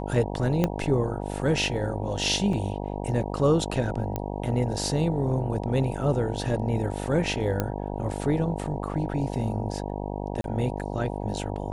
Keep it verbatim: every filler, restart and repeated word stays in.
I had plenty of pure, fresh air, while she, in a closed cabin and in the same room with many others, had neither fresh air nor freedom from creepy things that make life miserable.